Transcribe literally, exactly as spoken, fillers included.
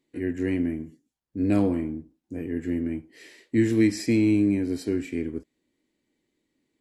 you're dreaming, knowing that you're dreaming. Usually seeing is associated with